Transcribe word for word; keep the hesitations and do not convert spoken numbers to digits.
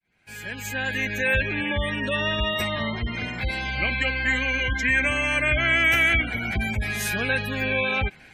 Senza di te il mondo non può più girare, solo tua